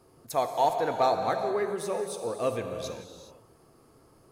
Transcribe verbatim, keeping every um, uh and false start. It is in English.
Talk often about microwave results or oven results.